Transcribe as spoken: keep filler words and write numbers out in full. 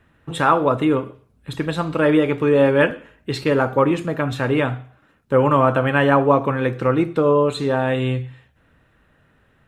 Mucha agua, tío. Estoy pensando otra bebida que podría beber y es que el Aquarius me cansaría. Pero bueno, también hay agua con electrolitos y hay